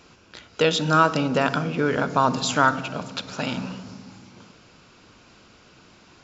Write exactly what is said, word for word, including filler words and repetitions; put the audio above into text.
There's nothing that unusual about the structure of the plane.